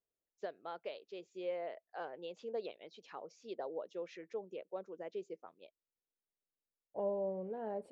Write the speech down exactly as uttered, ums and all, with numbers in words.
怎么给这些呃年轻的演员去调戏的，我就是重点关注在这些方面。哦，那其